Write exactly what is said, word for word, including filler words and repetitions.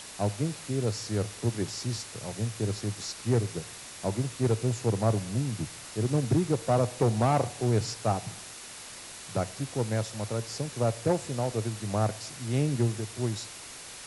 alguém queira ser progressista, alguém queira ser de esquerda, alguém queira transformar o mundo, ele não briga para tomar o Estado. Daqui começa uma tradição que vai até o final da vida de Marx e Engels depois,